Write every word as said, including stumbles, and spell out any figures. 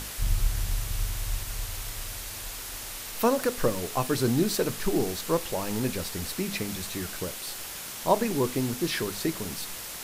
Final Cut Pro offers a new set of tools for applying and adjusting speed changes to your clips. I'll be working with this short sequence,